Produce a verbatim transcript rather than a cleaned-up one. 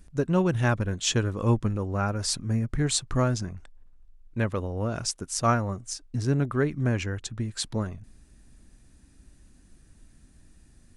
That no inhabitant should have opened a lattice may appear surprising. Nevertheless, that silence is in a great measure to be explained.